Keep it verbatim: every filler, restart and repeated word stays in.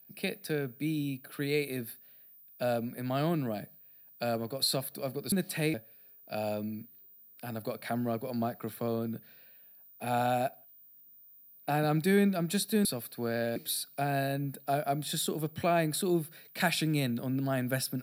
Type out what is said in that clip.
kit to be creative um, in my own right. Um, I've got soft, I've got the tape, um, and I've got a camera, I've got a microphone, uh, and I'm doing, I'm just doing software, and I, I'm just sort of applying, sort of cashing in on my investment